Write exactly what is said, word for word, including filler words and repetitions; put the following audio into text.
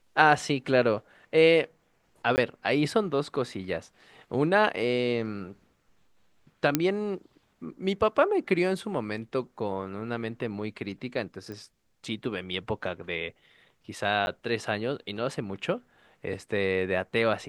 Ah, sí, claro. Eh, a ver, ahí son dos cosillas. Una, em, también mi papá me crió en su momento con una mente muy crítica, entonces sí tuve mi época de quizá tres años, y no hace mucho, este, de ateo, así